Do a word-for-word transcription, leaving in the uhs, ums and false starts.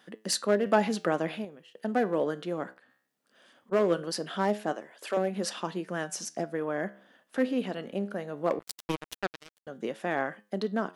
escorted by his brother Hamish and by Roland Yorke. Roland was in high feather, throwing his haughty glances everywhere, for he had an inkling of what was the termination of the affair, and did not